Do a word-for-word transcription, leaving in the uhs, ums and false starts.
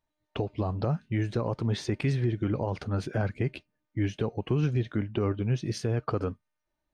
Toplamda yüzde altmış sekiz virgül altınız erkek, yüzde otuz virgül dördünüz ise kadın.